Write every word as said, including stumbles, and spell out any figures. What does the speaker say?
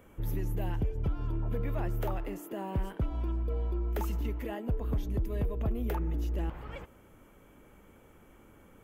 Звезда, выбивай сто и ста. Тысячекрально похож для твоего парня мечта.